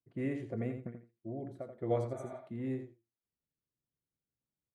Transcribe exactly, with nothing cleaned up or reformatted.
Queijo também, com leite puro, sabe? Porque eu gosto bastante de queijo.